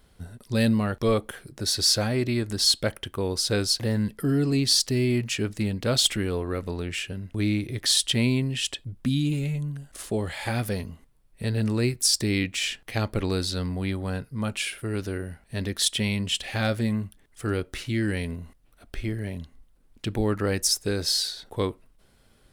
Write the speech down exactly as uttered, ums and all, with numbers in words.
landmark book, The Society of the Spectacle, says, at an early stage of the Industrial Revolution, we exchanged being for having. And in late stage capitalism, we went much further and exchanged having for appearing, appearing. Debord writes this, quote,